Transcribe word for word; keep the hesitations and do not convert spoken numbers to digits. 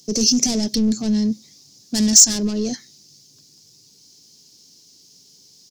بدهی تلقی میکنن و نه سرمایه.